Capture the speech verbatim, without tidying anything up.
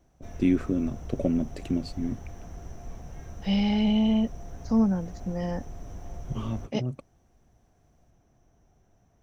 っていう風なとこになってきますね。へえ、そうなんですね。まあ、え、なんか